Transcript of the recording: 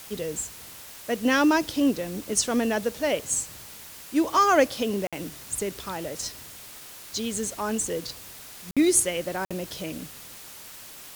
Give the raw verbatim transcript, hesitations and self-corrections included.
leaders. But now my kingdom is from another place." "You are a king then," said Pilate. Jesus answered, "You say that I am a king.